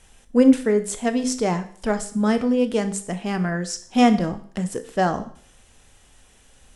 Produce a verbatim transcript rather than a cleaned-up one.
Winfried's heavy staff thrust mightily against the hammer's handle as it fell.